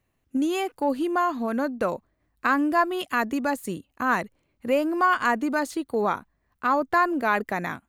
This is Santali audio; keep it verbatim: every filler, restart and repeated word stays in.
ᱱᱤᱭᱟᱹ ᱠᱳᱦᱤᱢᱟ ᱦᱚᱱᱚᱛ ᱫᱚ ᱟᱝᱜᱟᱢᱤ ᱟᱹᱫᱤᱵᱟᱹᱥᱤ ᱟᱨ ᱨᱮᱝᱢᱟ ᱟᱹᱫᱤᱵᱟᱹᱥᱤ ᱠᱚᱣᱟᱜ ᱟᱣᱛᱟᱱ ᱜᱟᱲ ᱠᱟᱱᱟ ᱾